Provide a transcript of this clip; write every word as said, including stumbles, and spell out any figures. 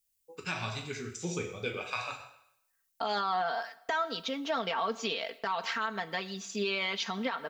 不太好听，就是土匪嘛，对吧？呃，当你真正了解到他们的一些成长的